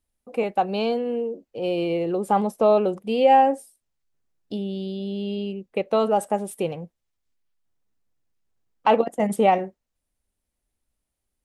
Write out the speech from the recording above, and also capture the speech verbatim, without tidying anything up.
que también eh, lo usamos todos los días y que todas las casas tienen. Algo esencial.